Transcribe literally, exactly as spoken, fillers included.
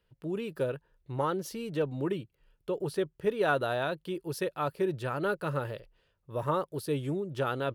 पूरी कर, मानसी जब मुड़ी, तो उसे फिर याद आया, कि उसे आखिर जाना कहाँ है, वहाँ उसे यूं जाना